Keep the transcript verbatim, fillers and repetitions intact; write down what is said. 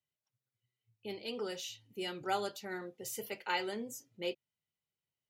In English, the umbrella term Pacific Islands may